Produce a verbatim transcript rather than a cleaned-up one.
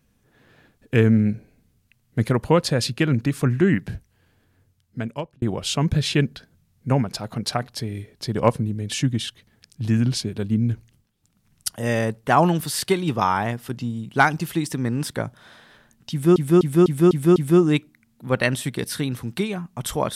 Øhm, men kan du prøve at tage os igennem det forløb, man oplever som patient, når man tager kontakt til, til det offentlige med en psykisk lidelse eller lignende? Øh, der er jo nogle forskellige veje, fordi langt de fleste mennesker, de ved, de ved, de ved, de ved, de ved, de ved ikke, hvordan psykiatrien fungerer, og tror, at